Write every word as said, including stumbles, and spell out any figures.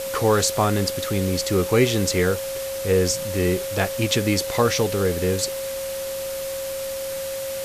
correspondence between these two equations here is the that each of these partial derivatives